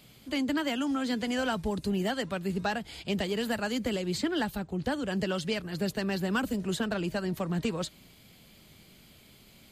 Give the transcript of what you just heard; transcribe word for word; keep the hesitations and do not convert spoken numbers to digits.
treintena de alumnos ya han tenido la oportunidad de participar en talleres de radio y televisión en la facultad durante los viernes de este mes de marzo. Incluso han realizado informativos.